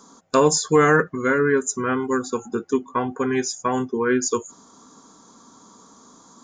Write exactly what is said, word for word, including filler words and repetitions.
Elsewhere, various members of the two companies found ways of